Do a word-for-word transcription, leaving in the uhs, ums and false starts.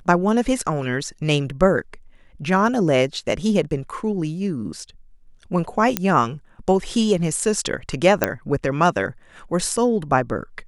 by one of his owners named Burke. John alleged that he had been cruelly used. When quite young, both he and his sister, together with their mother, were sold by Burke.